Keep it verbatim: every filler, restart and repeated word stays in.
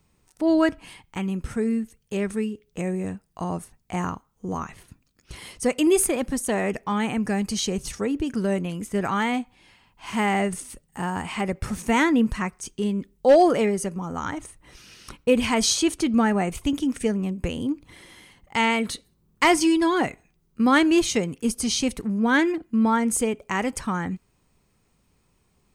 forward and improve every area of our life. So in this episode, I am going to share three big learnings that I have uh, had a profound impact in all areas of my life. It has shifted my way of thinking, feeling, and being. And as you know, my mission is to shift one mindset at a time